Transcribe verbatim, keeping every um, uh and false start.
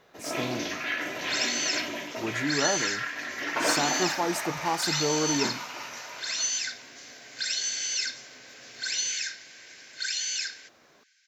Stanley, would you rather sacrifice the possibility of